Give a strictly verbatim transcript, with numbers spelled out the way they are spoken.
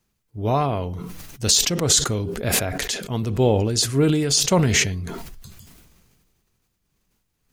Wow, the stroboscope effect on the ball is really astonishing.